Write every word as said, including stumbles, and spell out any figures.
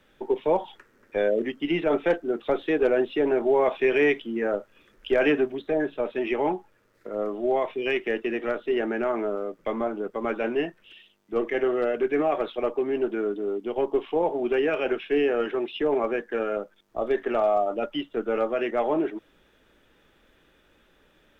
Fort. Euh, elle utilise en fait le tracé de l'ancienne voie ferrée qui, euh, qui allait de Boussens à Saint-Giron, euh, voie ferrée qui a été déclassée il y a maintenant euh, pas mal, pas mal d'années. Donc elle, elle démarre sur la commune de, de, de Roquefort, où d'ailleurs elle fait euh, jonction avec, euh, avec la, la piste de la Vallée-Garonne.